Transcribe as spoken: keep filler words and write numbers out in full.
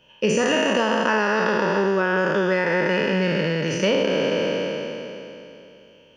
Eserlekuta ala datu kopurua lortu behar dute independentistek?